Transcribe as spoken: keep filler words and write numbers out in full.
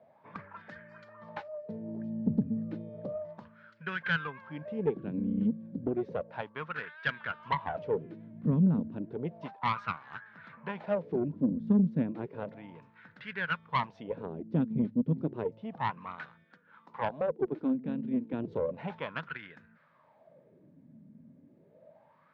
โดยการลงพื้นที่ในครั้งนี้บริษัทไทยเบเวอเรจจำกัดมหาชนพร้อมเหล่าพันธมิตรจิตอาสาได้เข้าฟื้นฟูซ่อมแซมอาคารเรียนที่ได้รับความเสียหายจากเหตุอุทกภัยที่ผ่านมาพร้อมมอบอุปกรณ์การเรียนการสอนให้แก่นักเรียน